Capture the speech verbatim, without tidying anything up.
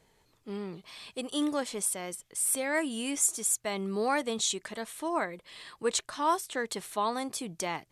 Mm. In English, it says, Sarah used to spend more than she could afford, which caused her to fall into debt.